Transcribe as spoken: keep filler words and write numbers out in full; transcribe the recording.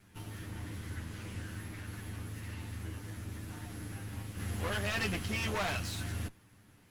We're headed to Key West.